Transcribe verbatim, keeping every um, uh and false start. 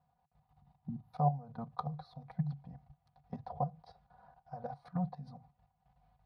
Les formes de coque sont tulipées, étroites, à la flottaison.